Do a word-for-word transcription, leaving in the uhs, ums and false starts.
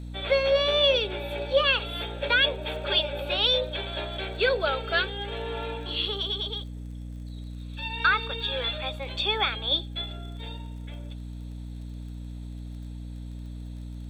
Balloons! Yes! Thanks, Quincy! You're welcome. I've got you a present too, Annie.